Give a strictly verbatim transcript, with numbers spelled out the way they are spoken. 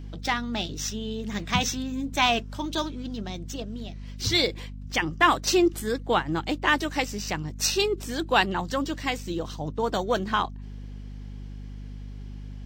张美馨，很开心在空中与你们见面。是。讲到亲子馆呢，哎，大家就开始想了，亲子馆脑中就开始有好多的问号。